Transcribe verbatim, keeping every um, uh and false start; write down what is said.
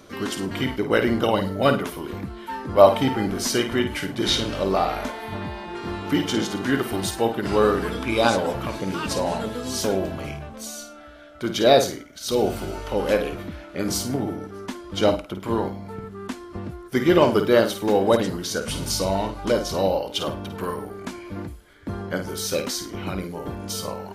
which will keep the wedding going wonderfully while keeping the sacred tradition alive. Features the beautiful spoken word and piano accompanied song Soulmates. The jazzy, soulful, poetic, and smooth Jump the Broom. The get on the dance floor wedding reception song Let's All Jump the Broom. And the sexy honeymoon song.